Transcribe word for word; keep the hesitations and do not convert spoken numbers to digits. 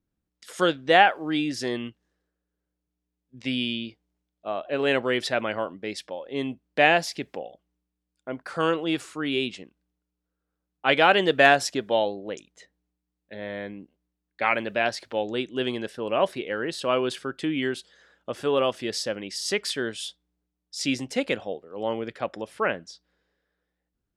for that reason, the uh, Atlanta Braves have my heart in baseball. In basketball, I'm currently a free agent. I got into basketball late, and got into basketball late living in the Philadelphia area, so I was for two years a Philadelphia seventy-sixers season ticket holder, along with a couple of friends.